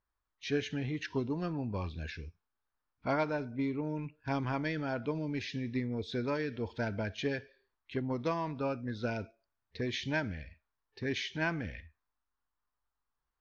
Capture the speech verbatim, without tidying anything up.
چشم هیچ کدوممون باز نشد. فقط از بیرون هم همه مردم رو میشنیدیم و صدای دختر بچه که مدام داد میزد تشنمه، تشنمه.